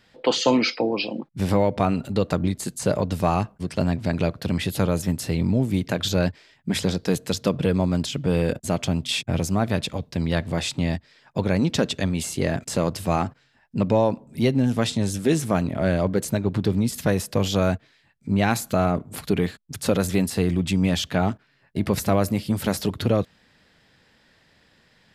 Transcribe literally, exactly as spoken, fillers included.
to są już położone. Wywołał Pan do tablicy C O dwa, dwutlenek węgla, o którym się coraz więcej mówi, także myślę, że to jest też dobry moment, żeby zacząć rozmawiać o tym, jak właśnie ograniczać emisję C O dwa, no bo jednym właśnie z wyzwań obecnego budownictwa jest to, że miasta, w których coraz więcej ludzi mieszka i powstała z nich infrastruktura,